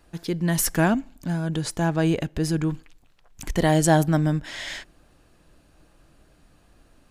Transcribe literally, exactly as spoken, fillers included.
Dneska dostávají epizodu, která je záznamem